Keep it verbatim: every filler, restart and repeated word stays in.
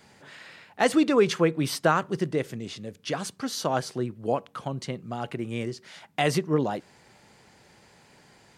As we do each week, we start with a definition of just precisely what content marketing is as it relates